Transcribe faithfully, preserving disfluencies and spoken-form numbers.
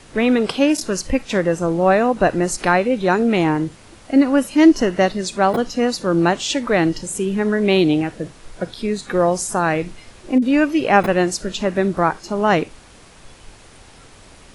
Raymond Case was pictured as a loyal but misguided young man, and it was hinted that his relatives were much chagrined to see him remaining at the accused girl's side in view of the evidence which had been brought to light.